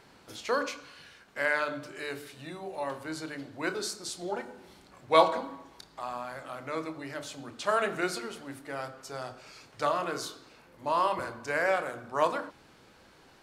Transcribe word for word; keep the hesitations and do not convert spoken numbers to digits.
this church. And if you are visiting with us this morning, welcome. Uh, I know that we have some returning visitors. We've got uh, Donna's mom and dad and brother.